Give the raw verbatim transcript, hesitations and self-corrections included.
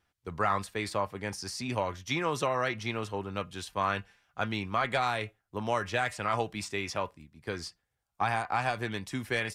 the Browns face off against the Seahawks. Geno's all right. Geno's holding up just fine. I mean, my guy, Lamar Jackson, I hope he stays healthy because I, ha- I have him in two fantasy